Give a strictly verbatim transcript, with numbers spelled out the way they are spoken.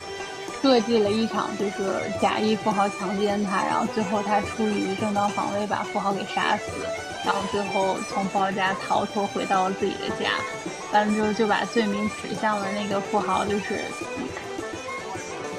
设计了一场就是假意富豪强奸他，然后最后他出于正当防卫把富豪给杀死，然后最后从富豪家逃脱回到了自己的家，完了之后就把罪名指向了那个富豪，就是